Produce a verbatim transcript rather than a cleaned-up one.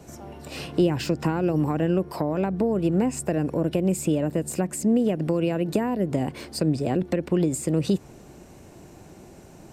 I Achotalom har den lokala borgmästaren organiserat ett slags medborgargarde som hjälper polisen att hitta